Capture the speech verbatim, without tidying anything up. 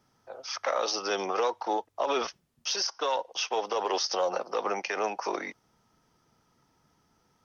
w każdym roku, aby wszystko szło w dobrą stronę, w dobrym kierunku i